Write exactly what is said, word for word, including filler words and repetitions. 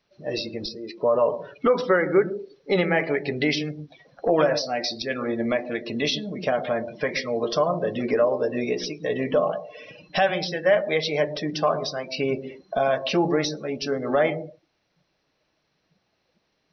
As you can see, it's quite old. Looks very good, in immaculate condition. All our snakes are generally in immaculate condition. We can't claim perfection all the time. They do get old, they do get sick, they do die. Having said that, we actually had two tiger snakes here uh, killed recently during a raid.